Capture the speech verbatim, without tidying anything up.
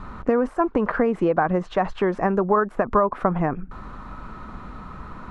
There was something crazy about his gestures and the words that broke from him.